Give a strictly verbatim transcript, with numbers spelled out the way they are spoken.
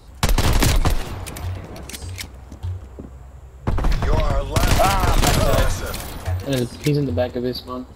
You are left. Ah, it is. He's in the back of his spawn.